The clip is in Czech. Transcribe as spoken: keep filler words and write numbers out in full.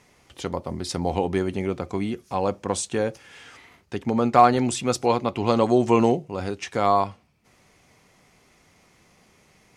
třeba tam by se mohl objevit někdo takový, ale prostě teď momentálně musíme spoléhat na tuhle novou vlnu, lehečka